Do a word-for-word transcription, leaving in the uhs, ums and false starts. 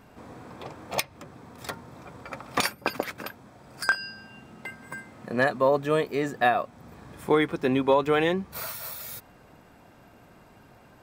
And that ball joint is out. Before you put the new ball joint in,